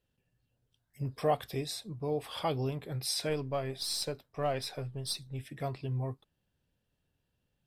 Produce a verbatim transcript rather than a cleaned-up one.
In practice, both haggling and sale by set price have been significantly more common.